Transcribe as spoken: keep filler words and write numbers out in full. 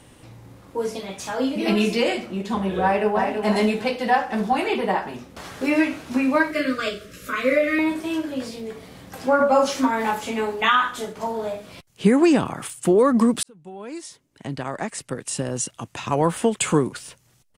was going to tell you this. And you did. You told me yeah. right away. And then you picked it up and pointed it at me. We, were, we weren't going to, like, fire it or anything because we're both smart enough to know not to pull it. Here we are, four groups of boys, and our expert says a powerful truth.